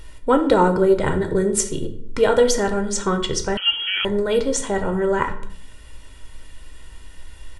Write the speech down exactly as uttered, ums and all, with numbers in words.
One dog lay down at Lynn's feet, the other sat on his haunches by and laid his head on her lap.